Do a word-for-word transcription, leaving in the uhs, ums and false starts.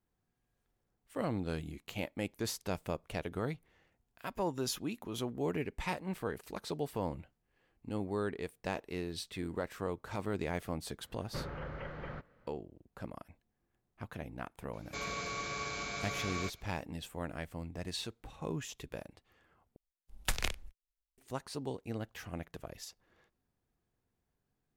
From the You Can't Make This Stuff Up category, Apple this week was awarded a patent for a flexible phone. No word if that is to retro cover the iPhone six Plus. Oh, come on. How could I not throw in that? Actually, this patent is for an iPhone that is supposed to bend. Flexible electronic device.